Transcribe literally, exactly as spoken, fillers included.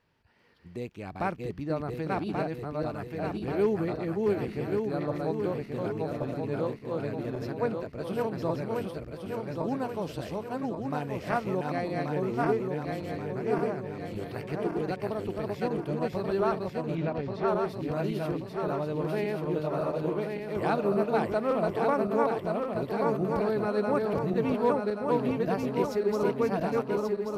de que aparte pida una fe de vida, de una fe de vida, B B V, E V, que retirar los fondos, que no compran dinero en esa cuenta. Pero eso son dos cosas. Una cosa es manejar lo que hay en el y otra es que tú puedas cobrar tu pensión. Entonces no podemos llevar y la pensión, y la dicho, se la va a devolver, no la va a devolver. Que abre una cuenta nueva, que abre una cuenta nueva, no tenga algún problema de muertos ni de vivos, no vive ese número de cuenta.